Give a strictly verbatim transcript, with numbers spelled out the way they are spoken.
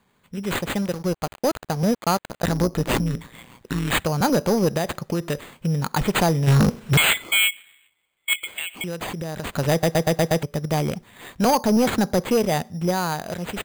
видишь совсем другой подход к тому, как работают СМИ, и что она готова дать какую-то именно официальную от себя рассказать и так далее. Но, конечно, потеря для российского